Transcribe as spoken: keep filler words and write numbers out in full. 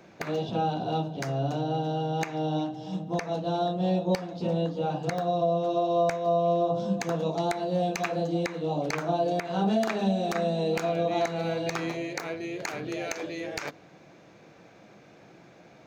شعف کرد با قدم گنچه زهرا یارو قل مددی یارو قل همه یارو قل علی علی علی علی